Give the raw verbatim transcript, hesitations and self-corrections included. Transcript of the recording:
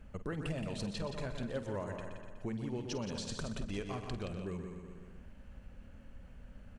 Bring candles and tell Captain Everard when he will join us to come to the Octagon room.